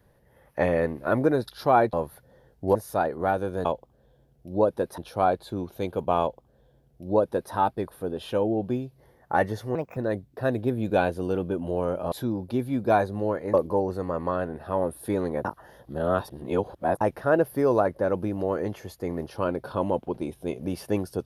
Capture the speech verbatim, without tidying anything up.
And I'm going to try of one site rather than what the t- try to think about what the topic for the show will be. I just want to kind of kind of give you guys a little bit more uh, to give you guys more in what goes in my mind and how I'm feeling at man I kind of feel like that'll be more interesting than trying to come up with these th- these things to